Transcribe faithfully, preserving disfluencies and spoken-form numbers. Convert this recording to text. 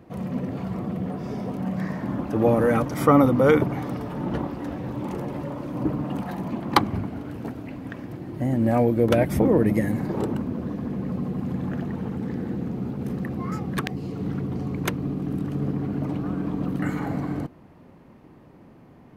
the water out the front of the boat. And now we'll go back forward again.